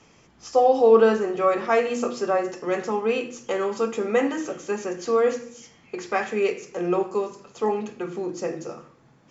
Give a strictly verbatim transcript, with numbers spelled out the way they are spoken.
Stallholders enjoyed highly subsidised rental rates and also tremendous success as tourists expatriates and locals thronged the food centre